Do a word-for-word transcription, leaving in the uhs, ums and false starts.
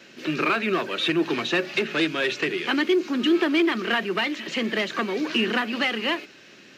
Ràdio Nova, cent u coma set F M estèreo. Emetent conjuntament amb Ràdio Valls, cent tres coma u i Ràdio Berga,